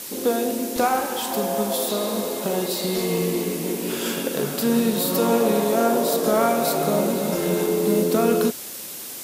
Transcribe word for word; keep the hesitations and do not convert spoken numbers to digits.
Летай, чтобы сохранить. Это история, сказка, не только